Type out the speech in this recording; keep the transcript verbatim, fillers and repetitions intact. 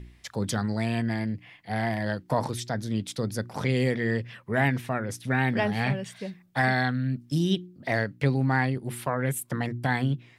com o John Lennon, uh, corre os Estados Unidos todos a correr, uh, Run, Forrest, Run, Run, não é? Forrest, yeah. um, e uh, pelo meio o Forrest também tem